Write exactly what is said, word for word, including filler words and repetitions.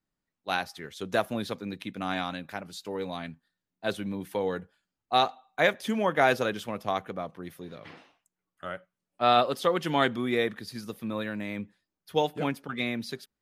last year. So definitely something to keep an eye on and kind of a storyline as we move forward. Uh, I have two more guys that I just want to talk about briefly, though. All right. Uh, let's start with Jamari Bouye because he's the familiar name. twelve yep. points per game, six